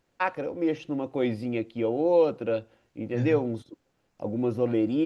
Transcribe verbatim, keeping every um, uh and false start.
chácara, eu mexo numa coisinha aqui ou outra, entendeu? Uns, algumas oleirinhas.